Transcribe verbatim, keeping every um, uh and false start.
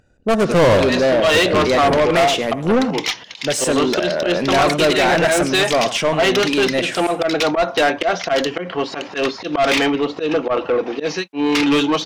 ما طور ماشي هتقول بس الناس بقى احسن بالضبط شلون इस्तेमाल करने के बाद क्या क्या साइड इफेक्ट हो सकते हैं उसके बारे में भी दोस्तों मैं गौर कर लेते हैं जैसे लूज मोशन